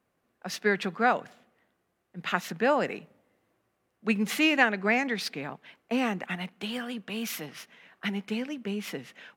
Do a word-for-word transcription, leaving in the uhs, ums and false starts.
of spiritual growth and possibility. We can see it on a grander scale and on a daily basis. On a daily basis,